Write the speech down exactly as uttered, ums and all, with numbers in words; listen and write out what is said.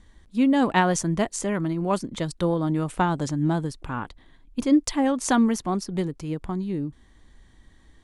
You know, Alison, that ceremony wasn't just all on your father's and mother's part. It entailed some responsibility upon you.